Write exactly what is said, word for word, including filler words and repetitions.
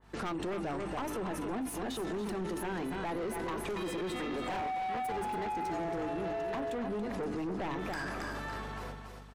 Intercom doorbell also has one special ringtone design, that is, after visitors ring the bell, once it is connected to the indoor unit, outdoor unit will ring back.